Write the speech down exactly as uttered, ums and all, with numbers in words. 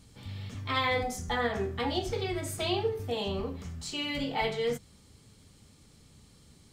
And um, I need to do the same thing to the edges.